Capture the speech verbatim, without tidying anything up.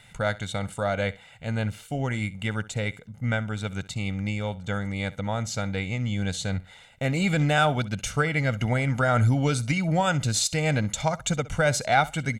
practice on Friday, and then forty, give or take, members of the team kneeled during the anthem on Sunday in unison. And even now, with the trading of Dwayne Brown, who was the one to stand and talk to the press after the